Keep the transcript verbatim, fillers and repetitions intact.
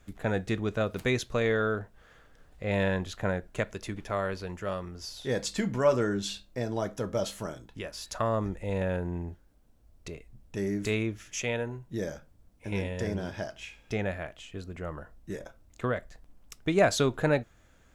you kind of did without the bass player and just kind of kept the two guitars and drums. Yeah, it's two brothers and like their best friend. Yes, Tom and Dave. Dave, Dave Shannon. Yeah, and, and then Dana Hatch. Dana Hatch is the drummer. Yeah. Correct. But yeah, so kind of